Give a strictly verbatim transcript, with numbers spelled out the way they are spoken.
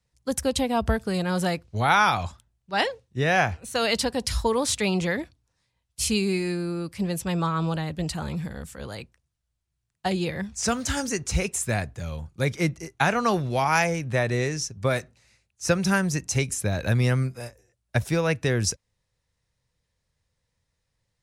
let's go check out Berkeley. And I was like, wow. What? Yeah. So it took a total stranger to convince my mom what I had been telling her for like a year. Sometimes it takes that though. Like it, it I don't know why that is, but sometimes it takes that. I mean, I'm, I feel like there's